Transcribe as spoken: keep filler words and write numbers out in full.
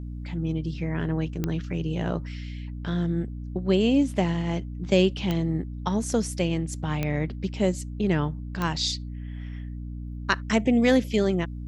community here on Awaken Life Radio, um, ways that they can also stay inspired because, you know, gosh, I, I've been really feeling that